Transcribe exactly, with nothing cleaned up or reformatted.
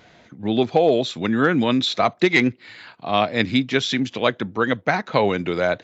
rule of holes. When you're in one, stop digging. Uh, and he just seems to like to bring a backhoe into that.